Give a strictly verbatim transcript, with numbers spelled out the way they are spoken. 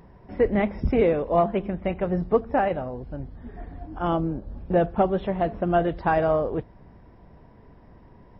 sit next to you. All he can think of is book titles. And um, the publisher had some other title, which